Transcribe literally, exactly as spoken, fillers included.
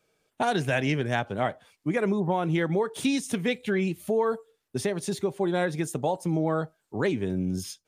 How does that even happen? All right, we got to move on here. More keys to victory for the San Francisco forty-niners against the Baltimore Ravens.